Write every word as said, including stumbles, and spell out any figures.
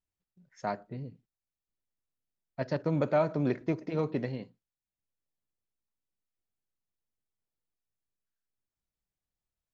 साथ में ही। अच्छा तुम बताओ, तुम लिखती उखती हो कि नहीं?